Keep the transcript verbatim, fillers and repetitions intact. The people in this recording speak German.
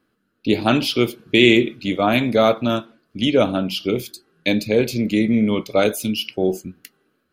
Die Handschrift B, die Weingartner Liederhandschrift, enthält hingegen nur dreizehn Strophen.